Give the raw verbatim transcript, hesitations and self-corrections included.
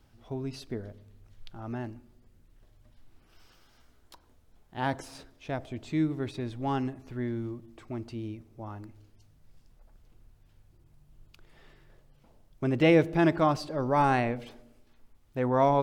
Holy Spirit. Amen. Acts chapter two, verses one through twenty-one. When the day of Pentecost arrived, they were all